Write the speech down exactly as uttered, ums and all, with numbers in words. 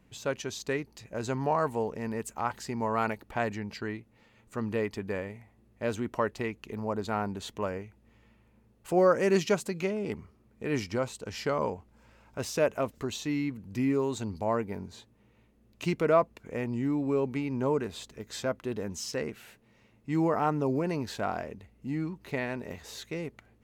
such a state as a marvel in its oxymoronic pageantry from day to day, as we partake in what is on display. For it is just a game, it is just a show, a set of perceived deals and bargains. Keep it up and you will be noticed, accepted, and safe. You are on the winning side. You can escape.